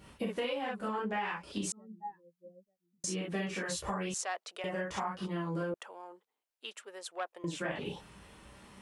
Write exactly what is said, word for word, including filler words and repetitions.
If they have gone back, he said, the adventurous party sat together talking in a low tone, each with his weapons ready.